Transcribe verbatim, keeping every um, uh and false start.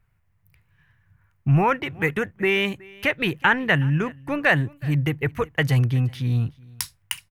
Moodiɓɓe ɗuuɗɓe keɓi andal luggungal hidde ɓe puɗɗa janngirki.